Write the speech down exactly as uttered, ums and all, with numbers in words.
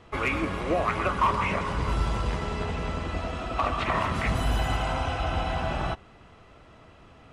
One option. Attack.